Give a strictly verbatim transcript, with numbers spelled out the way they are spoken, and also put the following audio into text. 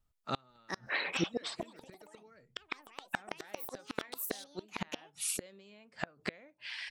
Uh, Kendra, take us away. All right. So first up, we have Simeon Coker.